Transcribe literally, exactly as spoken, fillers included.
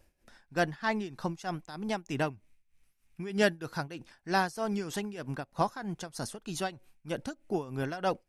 gần hai nghìn không trăm tám mươi lăm tỷ đồng. Nguyên nhân được khẳng định là do nhiều doanh nghiệp gặp khó khăn trong sản xuất kinh doanh, nhận thức của người lao động